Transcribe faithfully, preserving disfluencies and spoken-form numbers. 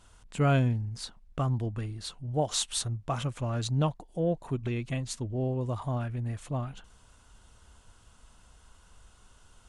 Drones, bumblebees, wasps and butterflies knock awkwardly against the wall of the hive in their flight.